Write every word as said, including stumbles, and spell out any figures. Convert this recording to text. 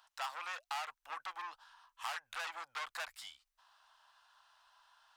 তাহলে আর portable hard ড্রাইভের দরকার কি?